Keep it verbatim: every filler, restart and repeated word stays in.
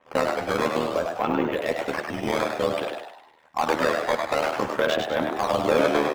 are available by funding the Access Media project. Autograph podcast for Precious and our learning